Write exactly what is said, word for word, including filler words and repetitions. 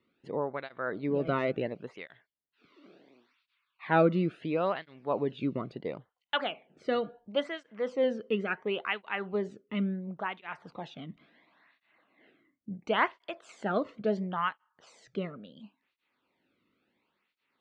or whatever, you will die at the end of this year. How do you feel, and what would you want to do? Okay, so this is this is exactly, I, I was, I'm glad you asked this question. Death itself does not scare me.